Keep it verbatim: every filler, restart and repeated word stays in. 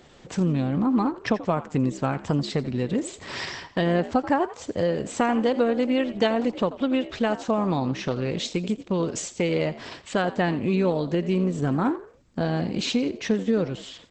Katılmıyorum ama çok vaktimiz var, tanışabiliriz. E, fakat e, sen de böyle bir derli toplu bir platform olmuş oluyor. İşte git bu siteye zaten üye ol dediğimiz zaman e, işi çözüyoruz.